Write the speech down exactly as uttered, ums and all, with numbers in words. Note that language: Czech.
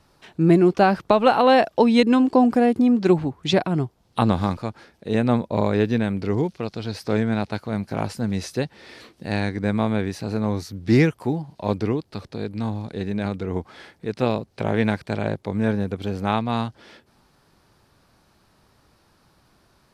V minutách, Pavle, ale o jednom konkrétním druhu, že ano? Ano, Hanko, jenom o jediném druhu, protože stojíme na takovém krásném místě, kde máme vysazenou sbírku odrůd tohto jednoho jediného druhu. Je to travina, která je poměrně dobře známá.